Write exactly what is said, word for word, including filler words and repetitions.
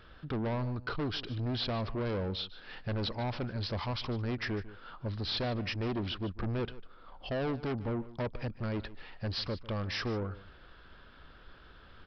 along the coast of New South Wales, and as often as the hostile nature of the savage natives would permit, hauled their boat up at night and slept on shore.